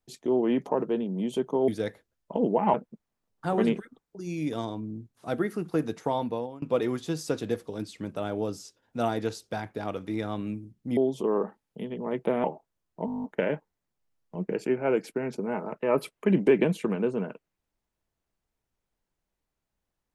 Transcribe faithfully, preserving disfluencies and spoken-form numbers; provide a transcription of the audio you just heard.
school? Were you part of any musical music? Oh wow! I was any... briefly, um, I briefly played the trombone, but it was just such a difficult instrument that I was that I just backed out of the um musicals or anything like that. Oh, oh, okay, okay. So you've had experience in that. Yeah, it's a pretty big instrument, isn't it?